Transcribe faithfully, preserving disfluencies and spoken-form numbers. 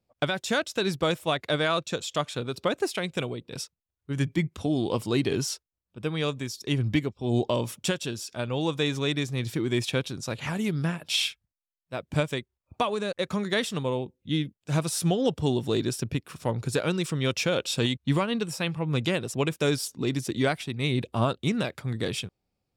of our church that is both like, of our church structure, that's both a strength and a weakness. We have this big pool of leaders, but then we have this even bigger pool of churches, and all of these leaders need to fit with these churches. It's like, how do you match that perfect? But with a, a congregational model, you have a smaller pool of leaders to pick from because they're only from your church. So you, you run into the same problem again. It's what if those leaders that you actually need aren't in that congregation?